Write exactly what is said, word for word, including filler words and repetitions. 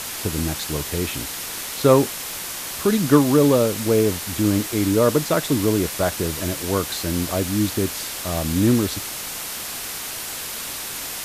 to the next location. So pretty guerrilla way of doing A D R, but it's actually really effective and it works, and I've used it um, numerous